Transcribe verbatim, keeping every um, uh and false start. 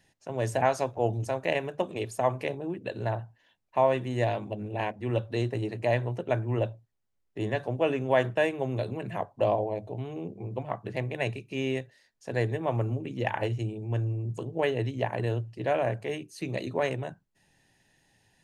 Xong rồi sau sau cùng xong cái em mới tốt nghiệp xong cái em mới quyết định là thôi bây giờ mình làm du lịch đi, tại vì thật ra em cũng thích làm du lịch, thì nó cũng có liên quan tới ngôn ngữ mình học đồ, rồi cũng mình cũng học được thêm cái này cái kia. Sau này nếu mà mình muốn đi dạy thì mình vẫn quay lại đi dạy được, thì đó là cái suy nghĩ của em á.